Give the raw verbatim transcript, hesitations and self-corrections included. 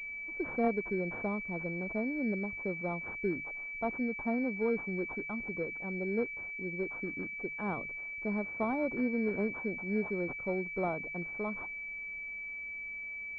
Acerbity and sarcasm not only in the matter of Ralph's speech, but in the tone of voice in which he uttered it and the lips with which he eked it out, to have fired even the ancient usurer's cold blood and flushed